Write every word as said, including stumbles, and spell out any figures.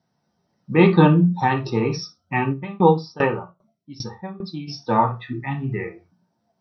Bacon, pancakes, and Bengal Salem is a healthy start to any day.